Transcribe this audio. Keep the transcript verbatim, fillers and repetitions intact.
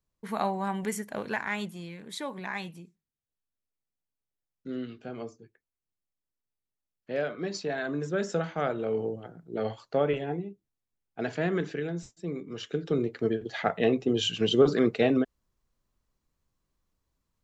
او هنبسط او لا، عادي شغل عادي. امم فاهم قصدك. هي ماشي يعني بالنسبه لي الصراحه، لو لو هختار يعني، انا فاهم الفريلانسنج مشكلته انك ما بتحقق، يعني انت مش مش جزء من كيان